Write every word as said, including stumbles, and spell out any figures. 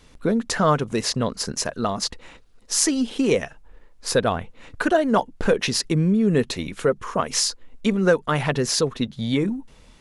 Growing tired of this nonsense at last, "See here," said I, "could I not purchase immunity for a price, even though I had assaulted you?"